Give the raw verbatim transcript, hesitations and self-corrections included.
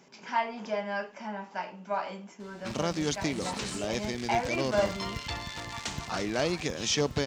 Kylie Jenner kind of like brought into the Radio Estilo, la F M de Calor. I like shopping.